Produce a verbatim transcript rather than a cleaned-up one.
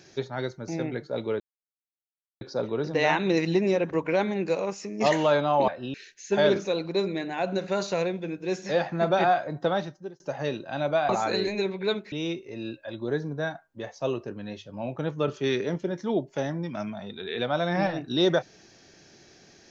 حاجه اسمها السمبلكس الجوريزم الجوريزم ده يا عم اللينير بروجرامنج اصلا. الله ينور. السمبلكس الجوريزم يعني قعدنا فيها شهرين بندرسها. احنا بقى انت ماشي تدرس تحل، انا بقى اللينير بروجرامنج ليه الالجوريزم ده بيحصل له ترمينيشن؟ ما ممكن يفضل في انفينيت لوب، فاهمني، الى ما لا نهايه. ليه بيحصل